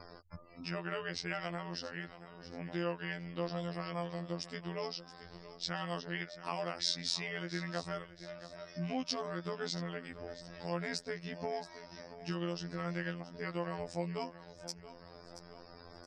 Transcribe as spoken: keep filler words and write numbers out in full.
Yo creo que se ha ganado seguir. Un tío que en dos años ha ganado tantos títulos, se ha ganado seguir. Ahora, si sigue, le tienen que hacer muchos retoques en el equipo. Con este equipo, yo creo sinceramente que el Mancilla ha tocado fondo.